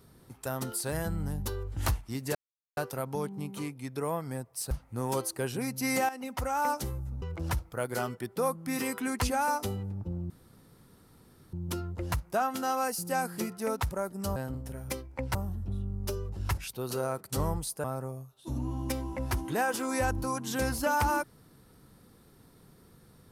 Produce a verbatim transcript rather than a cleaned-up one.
Там цены едят работники гидромедца. Ну вот скажите, я не прав? Программ пяток переключал. Там в новостях идет прогноз центра, что за окном мороз. Гляжу я тут же за